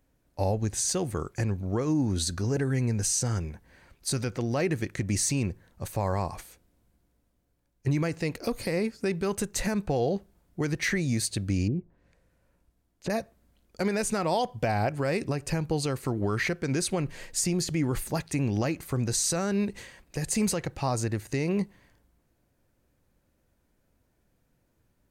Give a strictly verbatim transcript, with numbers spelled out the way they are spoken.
all with silver and rose glittering in the sun, so that the light of it could be seen afar off. And you might think, okay, they built a temple where the tree used to be. That, I mean, that's not all bad, right? Like, temples are for worship, and this one seems to be reflecting light from the sun. That seems like a positive thing.